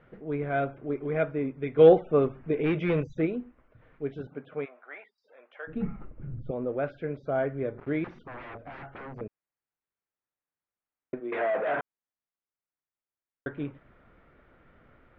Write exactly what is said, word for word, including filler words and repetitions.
we have we, we have the, the Gulf of the Aegean Sea, which is between Greece and Turkey. So on the western side we have Greece, we have Athens, and we have Turkey.